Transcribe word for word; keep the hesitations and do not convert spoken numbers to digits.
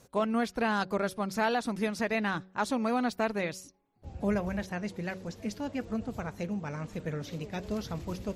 con nuestra corresponsal Asunción Serena. Asun, muy buenas tardes. Hola, buenas tardes, Pilar. Pues es todavía pronto para hacer un balance, pero los sindicatos han puesto